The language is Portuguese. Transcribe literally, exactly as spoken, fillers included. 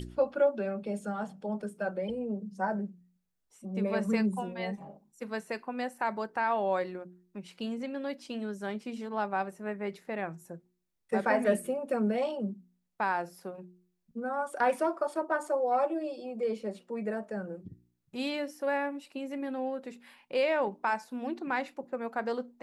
foi o problema, que são as pontas tá bem, sabe? Se Meio você come... ruimzinha. Se você começar a botar óleo uns quinze minutinhos antes de lavar, você vai ver a diferença. Você Vai por faz mim. assim também? Passo. Nossa, aí só, só passa o óleo e, e deixa, tipo, hidratando. Isso é uns quinze minutos. Eu passo muito mais porque o meu cabelo